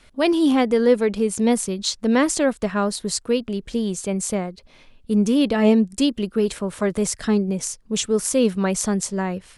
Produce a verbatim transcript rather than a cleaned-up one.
When he had delivered his message, the master of the house was greatly pleased and said, "Indeed, I am deeply grateful for this kindness, which will save my son's life."